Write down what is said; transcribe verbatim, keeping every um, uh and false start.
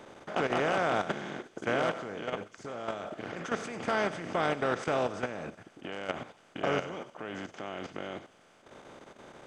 Yeah, exactly. Yep. It's uh, interesting times we find ourselves in. Yeah, yeah, crazy times, man.